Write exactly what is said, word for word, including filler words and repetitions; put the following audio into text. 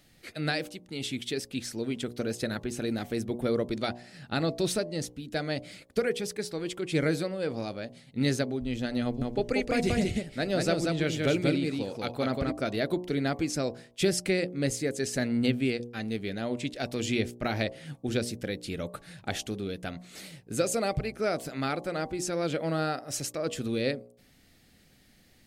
najvtipnejších českých slovíčok, ktoré ste napísali na Facebooku Európy dva. Áno, to sa dnes pýtame, ktoré české slovíčko ti rezonuje v hlave, nezabudneš na neho. Po prípade na neho zabudneš až veľmi rýchlo, ako, ako napríklad Jakub, ktorý napísal: české mesiace sa nevie a nevie naučiť, a to žije v Prahe už asi tretí rok a študuje tam. Zasa napríklad Marta napísala, že ona sa stále čuduje,